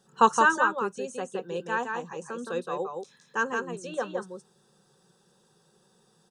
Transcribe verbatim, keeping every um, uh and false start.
學生話佢知石硤尾街係喺深水埗，但係唔知有冇